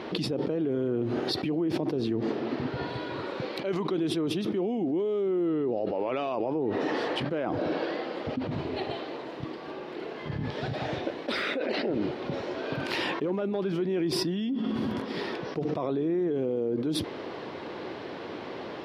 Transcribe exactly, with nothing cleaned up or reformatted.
qui s'appelle euh, Spirou et Fantasio. Et vous connaissez aussi Spirou? Ouais. Oh bah voilà, bravo, super. Et on m'a demandé de venir ici pour parler euh, de